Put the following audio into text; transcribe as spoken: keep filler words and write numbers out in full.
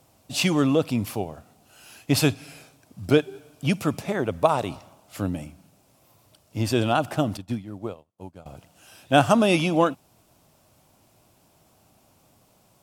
that you were looking for. He said, but you prepared a body for me. He said, and I've come to do your will, oh God. Now, how many of you weren't